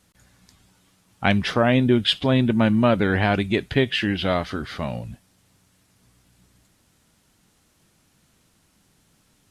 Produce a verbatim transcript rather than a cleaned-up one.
I'm trying to explain to my mother how to get pictures off her phone.